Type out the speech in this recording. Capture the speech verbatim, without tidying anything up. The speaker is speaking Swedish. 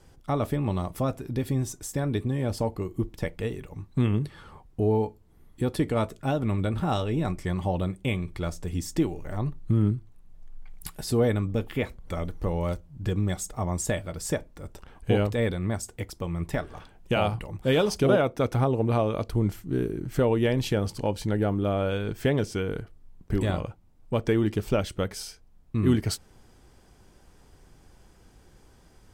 Alla filmerna, för att det finns ständigt nya saker att upptäcka i dem. Mm. Och jag tycker att även om den här egentligen har den enklaste historien mm. så är den berättad på det mest avancerade sättet. Ja. Och det är den mest experimentella ja. av dem. Jag älskar och, det att, att det handlar om det här att hon f- får gentjänster av sina gamla fängelsepolare. Ja. Och att det är olika flashbacks. Mm. Olika